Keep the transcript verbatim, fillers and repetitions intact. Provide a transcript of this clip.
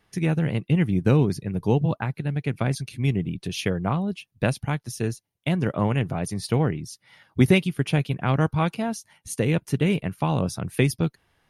together and interview those in the global academic advising community to share knowledge, best practices, and their own advising stories. We thank you for checking out our podcast. Stay up to date and follow us on Facebook,